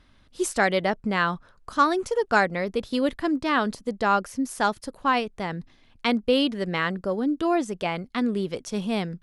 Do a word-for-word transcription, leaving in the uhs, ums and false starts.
He started up now, calling to the gardener that he would come down to the dogs himself to quiet them, and bade the man go indoors again and leave it to him.